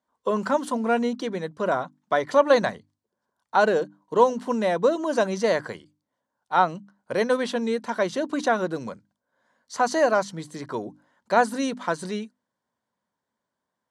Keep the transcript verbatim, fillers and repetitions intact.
ओंखाम संग्रानि केबिनेटफोरा बायख्लाबलायनाय, आरो रं फुन्नायाबो मोजाङै जायाखै। आं रेन'वेशननि थाखायसो फैसा होदोंमोन, सासे राजमिस्त्रीखौ गाज्रि-फाज्रि